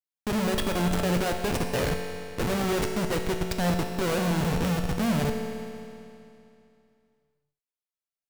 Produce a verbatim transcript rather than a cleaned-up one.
pretty much what I'm saying about this affair. But one of those things I took the time before and